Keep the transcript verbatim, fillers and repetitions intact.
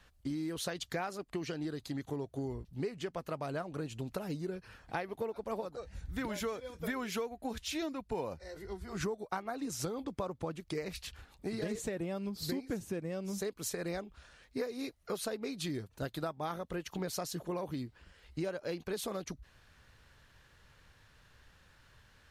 E eu saí de casa, porque o Janeiro aqui me colocou meio dia pra trabalhar, um grande de um traíra. Aí me colocou pra rodar. Viu o, jo- viu o jogo curtindo, pô? É, eu vi o jogo analisando para o podcast. E bem aí, sereno, bem, super sereno. Sempre sereno. E aí eu saí meio dia, tá, aqui da Barra, pra gente começar a circular o Rio. E era, é impressionante o...